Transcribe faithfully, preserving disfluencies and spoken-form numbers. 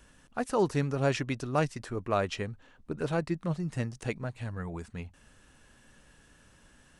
I told him that I should be delighted to oblige him, but that I did not intend to take my camera with me.